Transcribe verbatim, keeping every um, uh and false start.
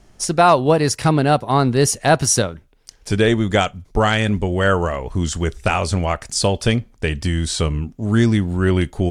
It's about what is coming up on this episode. Today we've got Brian Boero, who's with Thousand Watt Consulting. They do some really, really cool